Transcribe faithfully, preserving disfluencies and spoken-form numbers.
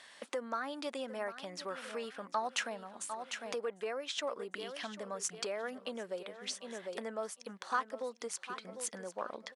If the mind of the Americans were free from all trammels, they would very shortly become the most daring innovators and the most implacable disputants in the world.